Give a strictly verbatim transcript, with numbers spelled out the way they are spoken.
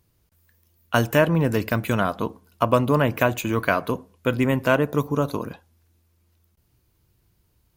Al termine del campionato abbandona il calcio giocato per diventare procuratore.